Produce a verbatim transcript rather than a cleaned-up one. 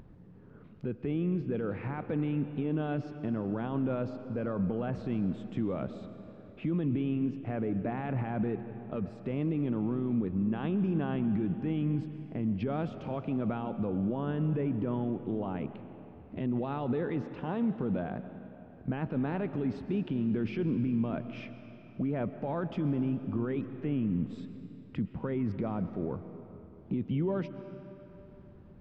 The things that are happening in us and around us that are blessings to us. Human beings have a bad habit of standing in a room with ninety-nine good things and just talking about the one they don't like. And while there is time for that, mathematically speaking, there shouldn't be much. We have far too many great things to praise God for. If you are